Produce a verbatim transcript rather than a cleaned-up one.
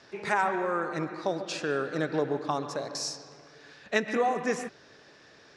power and culture in a global context. And throughout this